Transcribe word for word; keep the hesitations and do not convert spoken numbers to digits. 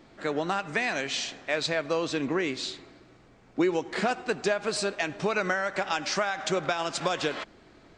will not vanish as have those in Greece. We will cut the deficit and put America on track to a balanced budget.